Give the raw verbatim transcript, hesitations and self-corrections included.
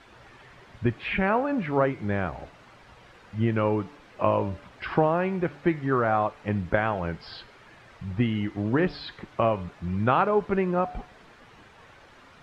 The challenge right now, you know, of trying to figure out and balance the risk of not opening up